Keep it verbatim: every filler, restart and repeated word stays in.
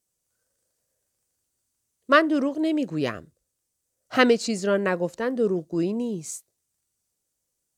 من دروغ نمیگویم. همه چیز را نگفتن دروغگویی نیست.